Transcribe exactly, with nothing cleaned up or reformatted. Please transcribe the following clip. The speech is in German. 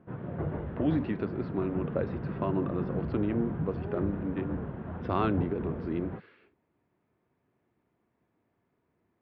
positiv das ist, mal nur dreißig zu fahren und alles aufzunehmen, was ich dann in den Zahlen, die wir dort sehen,